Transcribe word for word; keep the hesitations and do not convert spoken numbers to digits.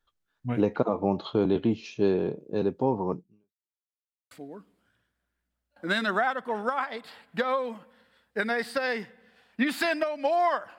Ouais. L'écart entre les riches et, et les pauvres. For. And then the radical right go and they say, you sin no more.